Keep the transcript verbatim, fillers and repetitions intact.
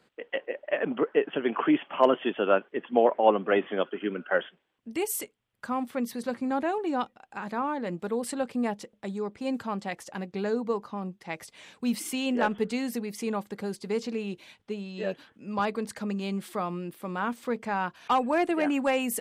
sort of increase policy so that it's more all-embracing of the human person. This conference was looking not only at Ireland but also looking at a European context and a global context. We've seen yes. Lampedusa, we've seen off the coast of Italy the yes. migrants coming in from, from Africa. Or were there yeah. any ways